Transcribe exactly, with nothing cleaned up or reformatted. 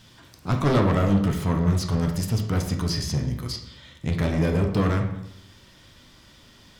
Ha colaborado en performance con artistas plásticos y escénicos, en calidad de autora,